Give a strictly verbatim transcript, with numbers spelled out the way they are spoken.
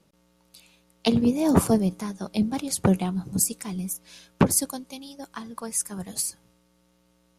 El video fue vetado en varios programas musicales por su contenido algo escabroso.